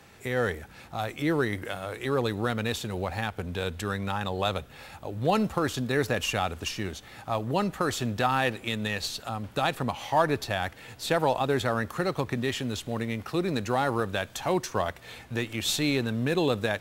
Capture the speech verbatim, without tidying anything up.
area. Uh, eerie, uh, eerily reminiscent of what happened uh, during nine eleven. Uh, one person, there's that shot of the shoes. Uh, one person died in this, um, died from a heart attack. Several others are in critical condition this morning, including the driver of that tow truck that you see in the middle of that